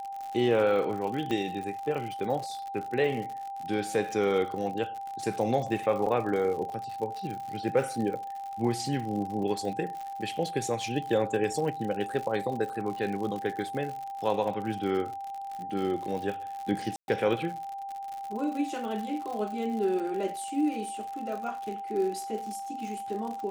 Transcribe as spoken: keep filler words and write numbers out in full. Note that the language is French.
Et euh, aujourd'hui, des, des experts justement se plaignent de cette, euh, comment dire, de cette tendance défavorable euh, aux pratiques sportives. Je ne sais pas si euh, vous aussi vous, vous le ressentez, mais je pense que c'est un sujet qui est intéressant et qui mériterait par exemple d'être évoqué à nouveau dans quelques semaines pour avoir un peu plus de, de comment dire, de critiques à faire dessus. Oui, oui, j'aimerais bien qu'on revienne euh, là-dessus et surtout d'avoir quelques statistiques justement pour